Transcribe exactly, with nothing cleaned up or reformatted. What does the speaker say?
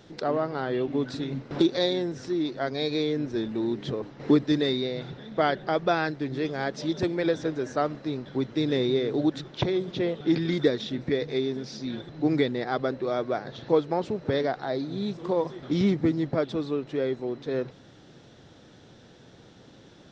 Cabangayo ukuthi i-A N C angeke yenze lutho within a year, but abantu njengathi yithi kumele senze something within a year ukuthi change i-leadership ye-A N C kungene abantu abasha, because mawusubheka ayikho yiphi enye iphathi ozothi uyayivotela.